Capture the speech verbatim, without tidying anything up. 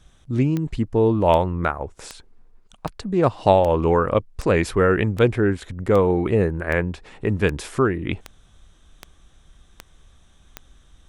Lean people, long mouths. Ought to be a hall or a place where inventors could go in and invent free.